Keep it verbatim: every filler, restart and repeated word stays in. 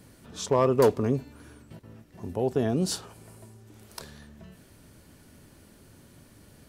slotted opening on both ends.